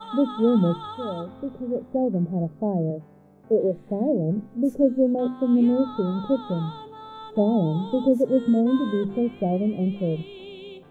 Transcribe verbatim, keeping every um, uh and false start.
This room was still because it seldom had a fire. It was silent because remote from the nursery and kitchen. Solemn because it was known to be so seldom entered.